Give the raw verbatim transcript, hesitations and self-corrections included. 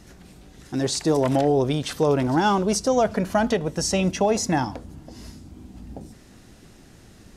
and there's still a mole of each floating around, we still are confronted with the same choice now.